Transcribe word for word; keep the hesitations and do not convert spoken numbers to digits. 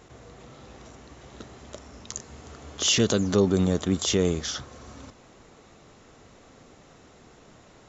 че так долго не отвечаешь